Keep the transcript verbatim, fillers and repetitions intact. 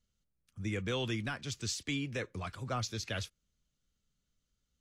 the ability, not just the speed that like, oh gosh, this guy's